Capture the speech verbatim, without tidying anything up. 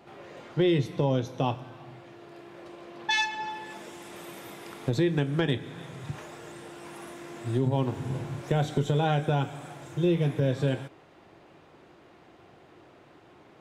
viisitoista. Ja sinne meni. Juhon käskyssä lähdetään liikenteeseen.